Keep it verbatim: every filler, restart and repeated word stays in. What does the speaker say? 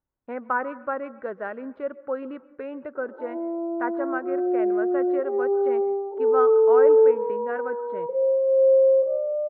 हे बारीक बारीक गजालींचेर पयलीं पेंट करचें, ताच्या मागीर कॅनवसाचेर वचचें किंवा ऑयल पेंटिंगार वचचें.